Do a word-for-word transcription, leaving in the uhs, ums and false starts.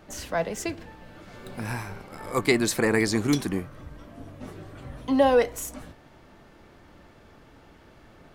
Het is Friday soup. Uh, Oké, okay, dus vrijdag is een groente nu. No, it's